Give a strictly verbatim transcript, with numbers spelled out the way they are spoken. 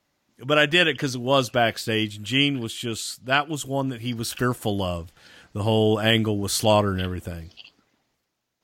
but I did it because it was backstage, and Gene was just, that was one that he was fearful of, the whole angle with Slaughter and everything.